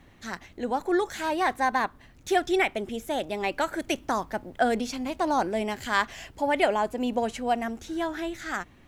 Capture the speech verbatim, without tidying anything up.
ค่ะหรือว่าคุณลูกค้าอยากจะแบบเที่ยวที่ไหนเป็นพิเศษยังไงก็คือติดต่อกับเออดิฉันได้ตลอดเลยนะคะเพราะว่าเดี๋ยวเราจะมีโบรชัวร์นำเที่ยวให้ค่ะ